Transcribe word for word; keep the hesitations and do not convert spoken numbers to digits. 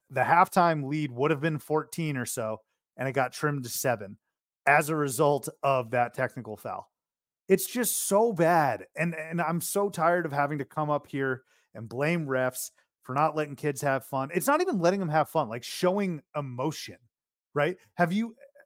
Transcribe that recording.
the halftime lead would have been fourteen or so, and it got trimmed to seven as a result of that technical foul. It's just so bad. And, and I'm so tired of having to come up here and blame refs for not letting kids have fun. It's not even letting them have fun, like showing emotion, right? Have you,